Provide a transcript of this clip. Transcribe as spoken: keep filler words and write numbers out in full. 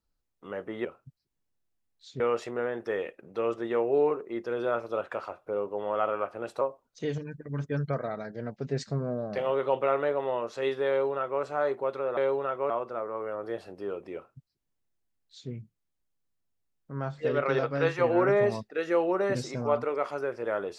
me pillo. Sí. Yo simplemente dos de yogur y tres de las otras cajas, pero como la relación es todo, Sí, es una proporción todo rara, que no puedes como... tengo que comprarme como seis de una cosa y cuatro de la, de una cosa la otra, bro, que no tiene sentido, tío. Sí. Más Y que me ahí te rollo da para tres desayunar yogures, como tres yogures y semana. cuatro cajas de cereales.